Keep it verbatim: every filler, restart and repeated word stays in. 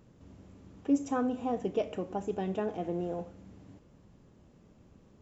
please tell me how to get to Pasir Panjang Avenue